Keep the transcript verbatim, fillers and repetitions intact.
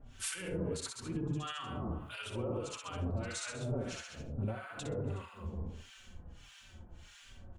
Fear was completed to my own, as well as to my entire satisfaction, and I returned home.